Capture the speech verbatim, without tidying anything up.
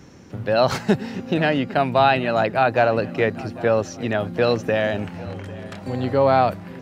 Bill, you know, you come by and you're like, oh, I gotta look good because Bill's, you know, Bill's there. And when you go out